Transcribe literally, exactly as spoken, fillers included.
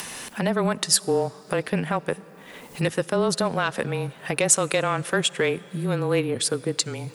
I never went to school, but I couldn't help it. And if the fellows don't laugh at me, I guess I'll get on first rate. You and the lady are so good to me.